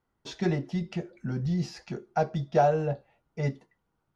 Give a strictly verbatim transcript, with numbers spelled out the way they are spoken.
Squelettique, le disque apical est